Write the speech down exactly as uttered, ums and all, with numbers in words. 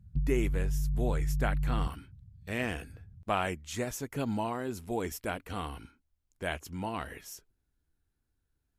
Davis Voice dot com and by Jessica Mars Voice dot com. That's Mars.